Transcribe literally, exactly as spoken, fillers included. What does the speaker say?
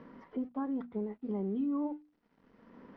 في طريقنا إلى نيو